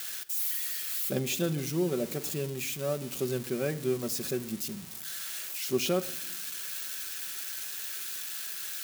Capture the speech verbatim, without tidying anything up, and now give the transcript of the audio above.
La Mishnah du jour est la quatrième Mishnah du troisième Pérec de Masechet Gittin. Shloshat